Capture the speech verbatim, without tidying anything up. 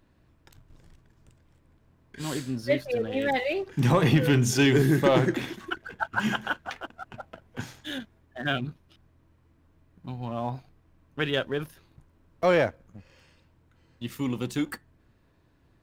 Not even Zeus donated. You ready? Not even Zeus, fuck. um, oh well. Ready up, Riv? Oh yeah. You fool of a toque.